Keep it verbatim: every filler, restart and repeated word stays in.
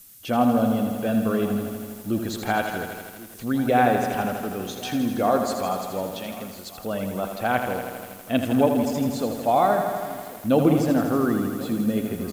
Jon Runyan, Ben Braden, Lucas Patrick. Three guys kind of for those two guard spots while Jenkins is playing left tackle. And from what we've seen so far, nobody's in a hurry to make a decision.